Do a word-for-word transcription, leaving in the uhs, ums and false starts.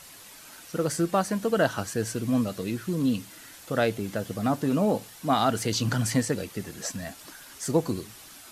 それが数パーセントぐらい発生するもんだというふうに捉えていただければなというのを、まあ、ある精神科の先生が言っててですね、すごく